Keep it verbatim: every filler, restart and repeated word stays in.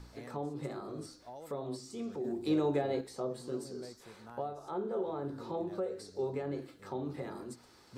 compounds from simple inorganic substances. I've underlined complex organic compounds